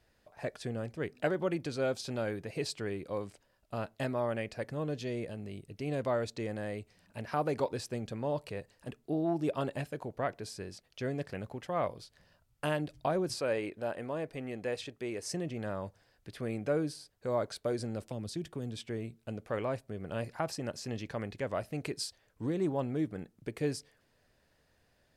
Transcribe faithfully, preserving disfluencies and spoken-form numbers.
H E C two ninety-three. Everybody deserves to know the history of uh, mRNA technology and the adenovirus D N A and how they got this thing to market and all the unethical practices during the clinical trials. And I would say that, in my opinion, there should be a synergy now between those who are exposing the pharmaceutical industry and the pro-life movement. I have seen that synergy coming together. I think it's really one movement because